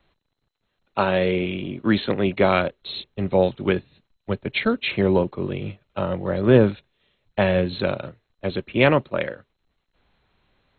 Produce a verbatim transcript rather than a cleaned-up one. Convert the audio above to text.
I recently got involved with, with the church here locally, uh, where I live, as uh, as a piano player.